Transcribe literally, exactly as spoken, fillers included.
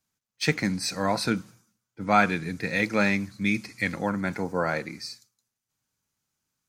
Chickens are also divided into egg-laying, meat, and ornamental varieties.